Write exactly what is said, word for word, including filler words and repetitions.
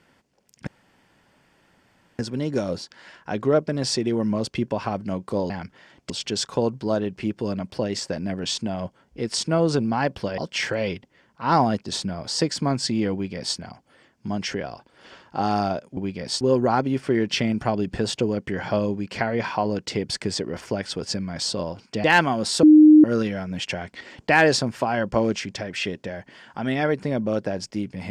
When he goes, I grew up in a city where most people have no gold. It's just cold-blooded people in a place that never snow. It snows in my place. I'll trade. I don't like the snow. Six months a year we get snow. Montreal. Uh, we get snow. We'll rob you for your chain, probably pistol whip your hoe. We carry hollow tips because it reflects what's in my soul. Damn, Damn I was so earlier on this track. That is some fire poetry type shit there. I mean, everything about that's deep in here.